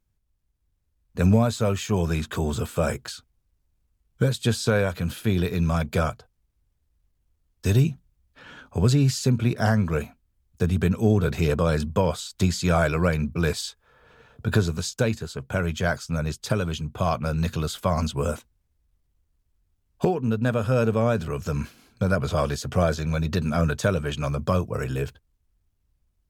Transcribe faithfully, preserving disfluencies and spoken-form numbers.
Then why so sure these calls are fakes? Let's just say I can feel it in my gut. Did he? Or was he simply angry that he'd been ordered here by his boss, D C I Lorraine Bliss, because of the status of Perry Jackson and his television partner, Nicholas Farnsworth? Horton had never heard of either of them, but that was hardly surprising when he didn't own a television on the boat where he lived.